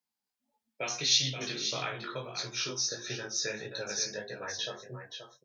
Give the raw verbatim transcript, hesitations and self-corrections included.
Was geschieht mit den Übereinkommen zum Schutz der finanziellen Interessen der Gemeinschaften?